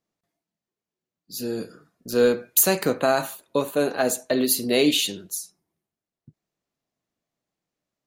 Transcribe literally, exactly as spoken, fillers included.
The, the psychopath often has hallucinations.